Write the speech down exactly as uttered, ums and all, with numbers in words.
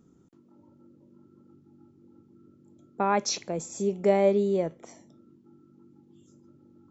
пачка сигарет